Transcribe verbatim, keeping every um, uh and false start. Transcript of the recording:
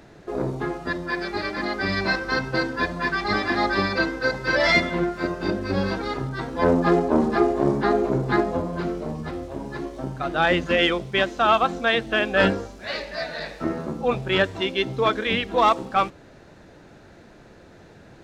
Kad aizēju pie savas meitenes, meitenes. Un priecīgi to gribu apkamt.